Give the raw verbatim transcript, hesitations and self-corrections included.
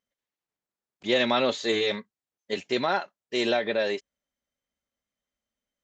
Bien, hermanos, eh, el tema del agradecimiento